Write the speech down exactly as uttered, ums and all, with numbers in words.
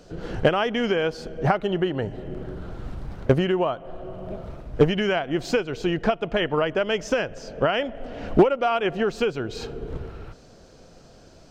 and I do this, how can you beat me? If you do what? If you do that, you have scissors, so you cut the paper, right? That makes sense, right? What about if you're scissors?